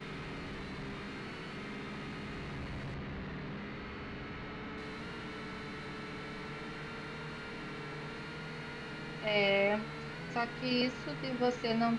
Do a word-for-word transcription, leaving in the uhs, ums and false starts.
É, só que isso de você não